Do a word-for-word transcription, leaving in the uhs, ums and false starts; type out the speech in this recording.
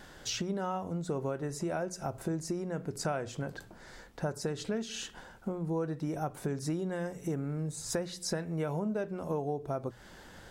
China, und so wurde sie als Apfelsine bezeichnet. Tatsächlich wurde die Apfelsine im sechzehnten Jahrhundert in Europa bekannt.